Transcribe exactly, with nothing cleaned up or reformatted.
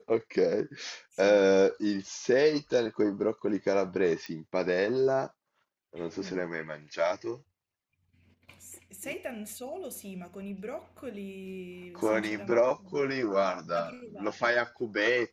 Ok. Eh, il seitan con i broccoli calabresi in padella, non so se l'hai mai mangiato. S- Seitan solo sì, ma con i broccoli Con i sinceramente broccoli, mai guarda, lo fai provato. a cubetti.